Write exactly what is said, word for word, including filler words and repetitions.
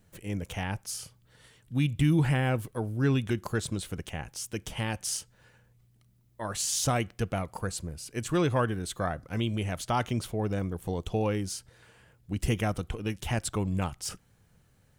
in the cats. We do have a really good Christmas for the cats. The cats are psyched about Christmas. It's really hard to describe. I mean, we have stockings for them. They're full of toys. We take out the to- the cats go nuts.